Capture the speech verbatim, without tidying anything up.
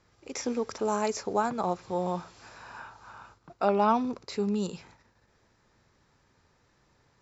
It looked like one of uh, alarm to me.